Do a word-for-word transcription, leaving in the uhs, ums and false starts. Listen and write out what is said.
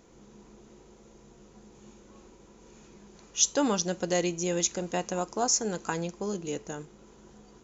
что можно подарить девочкам пятого класса на каникулы лето